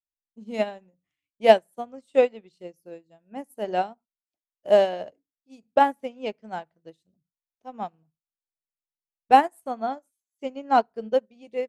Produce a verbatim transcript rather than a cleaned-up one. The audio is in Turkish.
Yani. Ya, sana şöyle bir şey söyleyeceğim. Mesela, eee, i ben senin yakın arkadaşınım, tamam mı? Ben sana senin hakkında biri